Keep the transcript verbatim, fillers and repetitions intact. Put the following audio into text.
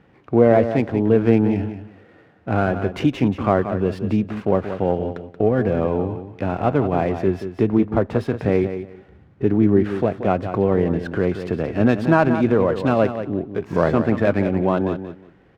where I think living uh, the teaching part of this deep fourfold ordo uh, otherwise is, did we participate, did we reflect God's glory and His grace today? And it's not an either or. It's not like it's right. something's happening in one